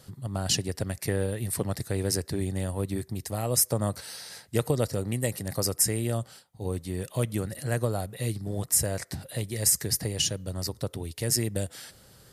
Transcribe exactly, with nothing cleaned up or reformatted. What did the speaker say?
a más egyetemek informatikai vezetőinél, hogy ők mit választanak. Gyakorlatilag mindenkinek az a célja, hogy adjon legalább egy módszert, egy eszközt helyesebben az oktatói kezébe,